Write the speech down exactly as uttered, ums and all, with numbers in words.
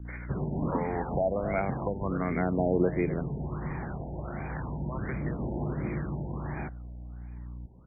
El carro en la como no a nadie le sirve.